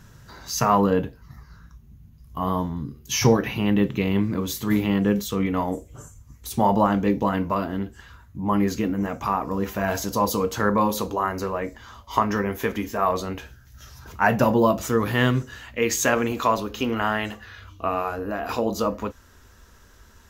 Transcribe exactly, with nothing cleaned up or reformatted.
solid, um, short-handed game. It was three-handed, so, you know, small blind, big blind button. Money's getting in that pot really fast. It's also a turbo, so blinds are like one hundred fifty thousand. I double up through him. A seven, he calls with king nine. Uh, that holds up with